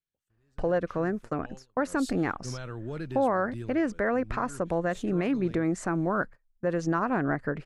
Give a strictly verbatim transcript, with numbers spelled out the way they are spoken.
political influence, or something else. No matter what it is, or it is barely possible that he may be doing some work that is not on record